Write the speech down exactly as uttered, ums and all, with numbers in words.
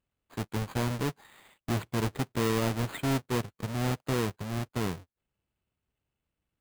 estoy pensando y espero que todo vaya súper. ¿Cómo va todo? ¿Cómo va todo?